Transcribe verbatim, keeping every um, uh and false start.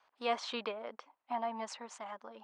Yes, she did, and I miss her sadly.